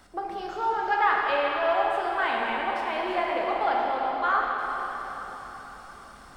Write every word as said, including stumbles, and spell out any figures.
บางทีเครื่องมันก็ดับเองเลยต้องซื้อใหม่ไหมไม่ต้องใช้เรียนเดี๋ยวก็เปิดเทอมแล้วปะ